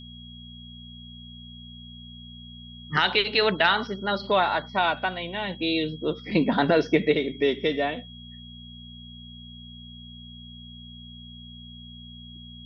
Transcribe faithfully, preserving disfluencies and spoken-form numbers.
हाँ, क्योंकि वो डांस इतना उसको अच्छा आता नहीं ना कि उसको उसके गाना उसके दे, देखे जाए।